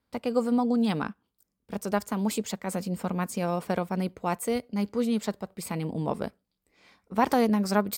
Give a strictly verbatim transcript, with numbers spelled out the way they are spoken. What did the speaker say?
Takiego wymogu nie ma. Pracodawca musi przekazać informacje o oferowanej płacy najpóźniej przed podpisaniem umowy. Warto jednak zrobić